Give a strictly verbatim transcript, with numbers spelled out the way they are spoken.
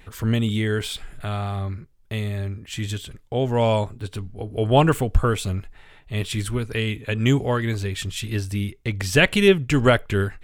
for many years. Um, and she's just an overall just a, a wonderful person. And she's with a, a new organization. She is the executive director